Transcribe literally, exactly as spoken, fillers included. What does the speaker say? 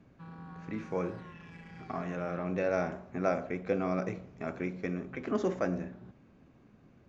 free fall ah ya lah around there lah ya lah kraken all lah eh ya kraken kraken also fun sia